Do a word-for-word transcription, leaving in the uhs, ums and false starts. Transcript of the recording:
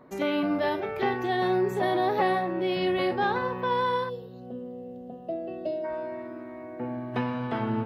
Stained velvet curtains and a handy revolver.